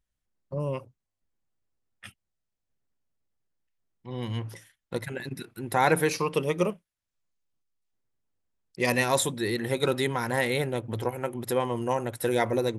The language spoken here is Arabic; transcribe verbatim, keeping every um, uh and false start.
اه. امم. لكن انت انت عارف ايه شروط الهجرة؟ يعني اقصد الهجرة دي معناها ايه؟ انك بتروح هناك بتبقى ممنوع انك ترجع بلدك